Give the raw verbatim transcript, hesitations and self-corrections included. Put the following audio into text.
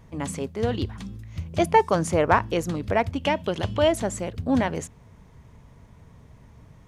en aceite de oliva. Esta conserva es muy práctica, pues la puedes hacer una vez.